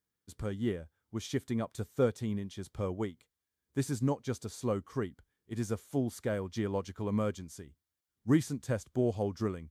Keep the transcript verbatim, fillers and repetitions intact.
per year was shifting up to thirteen inches per week. This is not just a slow creep, it is a full-scale geological emergency. Recent test borehole drilling